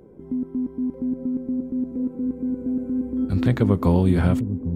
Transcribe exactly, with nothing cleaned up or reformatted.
And think of a goal you have